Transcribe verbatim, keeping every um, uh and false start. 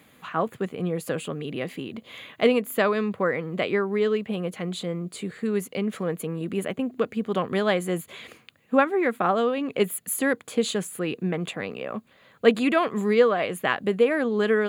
health within your social media feed. I think it's so important that you're really paying attention to who is influencing you, because I think what people don't realize is whoever you're following is surreptitiously mentoring you. Like, you don't realize that, but they are literally